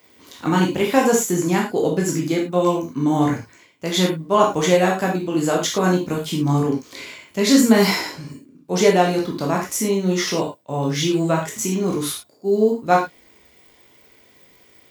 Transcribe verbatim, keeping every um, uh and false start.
A mali prechádzať cez nejakú obec, kde bol mor. Takže bola požiadavka, aby boli zaočkovaní proti moru. Takže sme požiadali o túto vakcínu, išlo o živú vakcínu, ruskú vakcínu.